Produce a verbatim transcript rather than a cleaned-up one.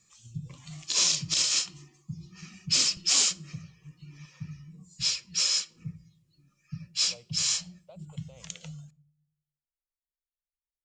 Like, that's the thing, you know?